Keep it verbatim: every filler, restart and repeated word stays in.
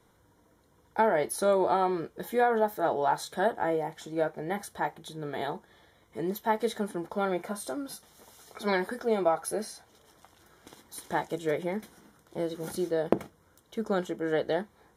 Alright, so um, a few hours after that last cut, I actually got the next package in the mail. And this package comes from Clonarmy Customs. So I'm going to quickly unbox this. This package right here. As you can see, the two clone troopers right there.